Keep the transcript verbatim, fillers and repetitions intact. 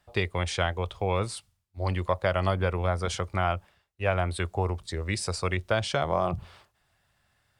hatékonyságot hoz, mondjuk akár a nagyberuházásoknál jellemző korrupció visszaszorításával.